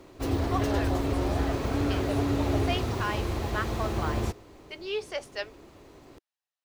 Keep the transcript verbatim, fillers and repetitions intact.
Save time, map online. The new system